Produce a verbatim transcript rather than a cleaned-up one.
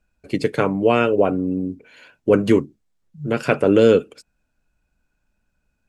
กิจกรรมว่างวันวันหยุดนักขัตฤกษ์